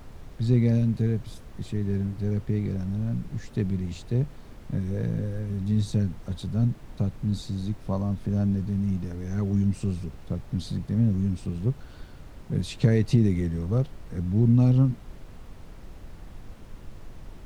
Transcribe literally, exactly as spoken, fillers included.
Bize gelen terapist şeylerin, terapiye gelenlerin üçte biri işte eee, cinsel açıdan tatminsizlik falan filan nedeniyle veya uyumsuzluk, tatminsizlik demeyin de uyumsuzluk ve şikayetiyle geliyorlar. E bunların